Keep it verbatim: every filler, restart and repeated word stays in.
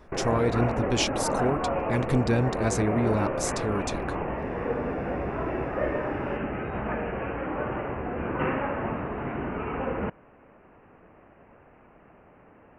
tried in the bishop's court, and condemned as a relapsed heretic.